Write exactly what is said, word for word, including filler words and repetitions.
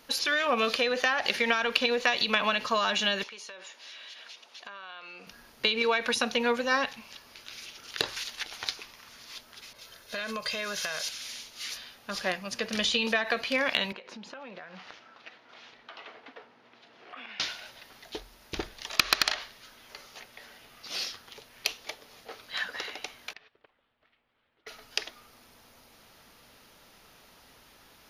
through. I'm okay with that. If you're not okay with that, you might want to collage another piece of um, baby wipe or something over that. But I'm okay with that. Okay, let's get the machine back up here and get some sewing done.